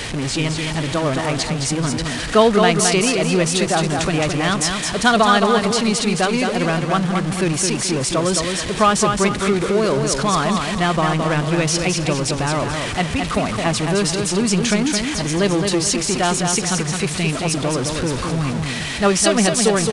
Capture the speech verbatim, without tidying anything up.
The yen and a dollar and eight in New Zealand. Gold remains steady at U S two thousand twenty-eight an ounce. A tonne of iron ore continues to be valued at around one hundred thirty-six US dollars. The price of Brent crude oil has climbed, now buying around U S eighty dollars a barrel. And Bitcoin has reversed its losing trends and is levelled to sixty thousand six hundred fifteen Aussie dollars per coin. Now, we've certainly had soaring